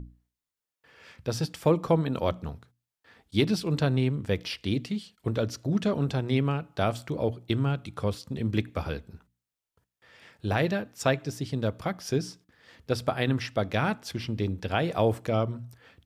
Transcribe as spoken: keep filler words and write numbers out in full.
Das ist vollkommen in Ordnung. Jedes Unternehmen wächst stetig und als guter Unternehmer darfst du auch immer die Kosten im Blick behalten. Leider zeigt es sich in der Praxis, dass bei einem Spagat zwischen den drei Aufgaben